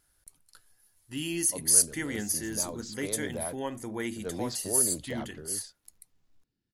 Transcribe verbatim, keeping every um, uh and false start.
These experiences would later inform the way he taught his students.